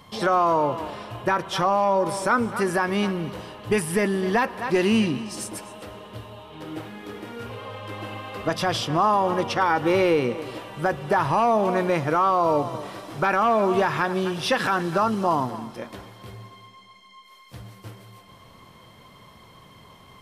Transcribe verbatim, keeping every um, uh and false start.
را در چار سمت زمین به ذلت گریست و چشمان کعبه و دهان محراب برای همیشه خندان ماند.